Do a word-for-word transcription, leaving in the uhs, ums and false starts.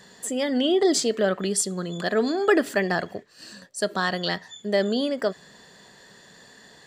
ஏன் நீடல் ஷேப்பில் வரக்கூடிய சிங்கோனியம்ங்க ரொம்ப டிஃப்ரெண்ட்டாக இருக்கும். ஸோ பாருங்களேன், இந்த மீனுக்கு